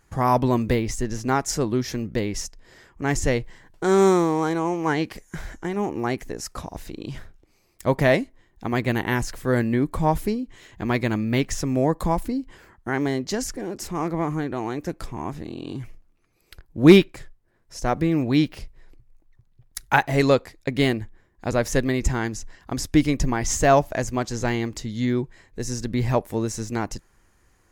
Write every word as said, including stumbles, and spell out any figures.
problem-based. It is not solution-based. When I say, oh, I don't like, I don't like this coffee. Okay, am I going to ask for a new coffee? Am I going to make some more coffee? Or am I just going to talk about how I don't like the coffee? Weak. Stop being weak. I, hey, look, again, as I've said many times, I'm speaking to myself as much as I am to you. This is to be helpful. This is not to